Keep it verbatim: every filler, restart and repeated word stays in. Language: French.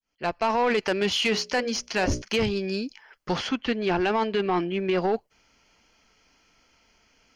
La parole est à Monsieur Stanislas Guerini, pour soutenir l'amendement numéro